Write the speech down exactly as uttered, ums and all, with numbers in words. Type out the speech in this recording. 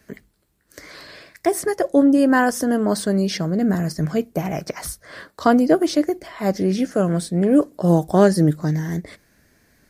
قسمت عمده مراسم ماسونی شامل مراسم‌های درجه است. کاندیدا به شکل تدریجی فراماسونی رو آغاز می‌کنن